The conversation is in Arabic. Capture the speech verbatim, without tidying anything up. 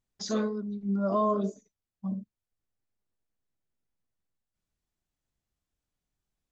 مثلا اه